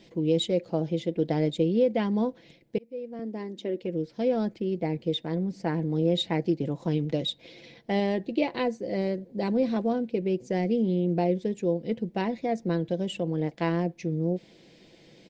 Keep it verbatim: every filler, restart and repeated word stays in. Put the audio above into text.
پویش کاهش دو درجه‌ای دما بپیوندن، چرا که روزهای آتی در کشورمون سرمایه شدیدی رو خواهیم داشت. دیگه از دمای هوا هم که بگذریم، برای روز جمعه تو برخی از مناطق شمال غرب، جنوب